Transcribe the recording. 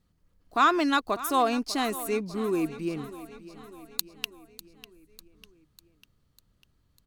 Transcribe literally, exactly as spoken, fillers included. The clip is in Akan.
Kwame na kɔtɔɔ nkyɛnsee Brew ebien.